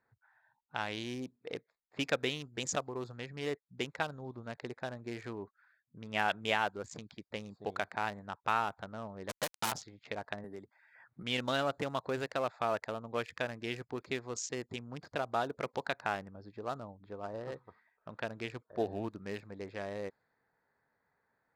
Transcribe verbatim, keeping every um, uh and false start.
Aí, eh, fica bem bem saboroso mesmo e é bem carnudo, não é aquele caranguejo minha miado, assim, que tem pouca Sim. carne na pata, não, ele é até fácil de tirar a carne dele. Minha irmã, ela tem uma coisa que ela fala, que ela não gosta de caranguejo, porque você tem muito trabalho pra pouca carne, mas o de lá não, o de lá é é um caranguejo É. porrudo mesmo, ele já é